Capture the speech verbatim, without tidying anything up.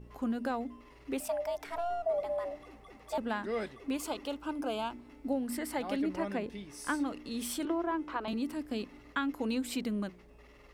खौनो गाव बेसेन गैथारै मोनदोंमोन जेब्ला बे साइकेल फानग्राया गंसे साइकेलनि थाखाय आंनाव एसेल' रां थानायनि थाखाय आंखौ नेवसिदोंमोन